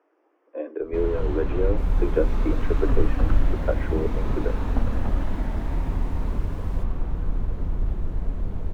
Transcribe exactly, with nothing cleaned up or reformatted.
and Amelia Reggio suggests the interpretation perpetual incident.